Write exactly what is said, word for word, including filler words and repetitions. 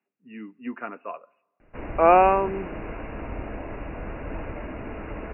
you you kind of saw this? Um,